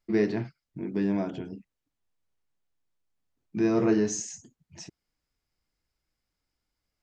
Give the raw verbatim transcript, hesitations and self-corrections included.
Bella, muy bella Marjorie. De dos reyes.